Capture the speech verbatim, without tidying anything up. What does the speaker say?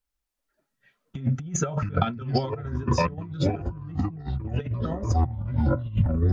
Gilt dies auch für andere Organisationen des öffentlichen Sektors?